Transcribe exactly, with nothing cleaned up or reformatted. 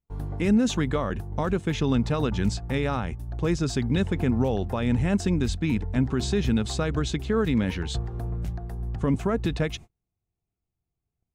In this regard, artificial intelligence, A I, plays a significant role by enhancing the speed and precision of cybersecurity measures. From threat detection